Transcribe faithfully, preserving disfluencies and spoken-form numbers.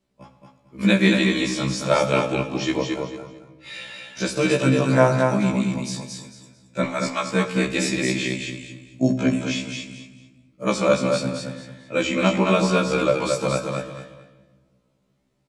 V nevědění jsem strávil půlku života. Přesto je tentokrát o jiný pocit. Tenhle zmatek je děsivější, úplnější. Rozhlédl jsem se. Ležím na podlaze vedle postele.